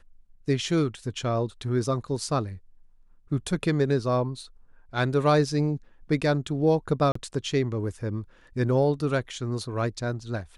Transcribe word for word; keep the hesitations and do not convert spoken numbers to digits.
They showed the child to his uncle Saleh, who took him in his arms, and arising began to walk about the chamber with him in all directions right and left.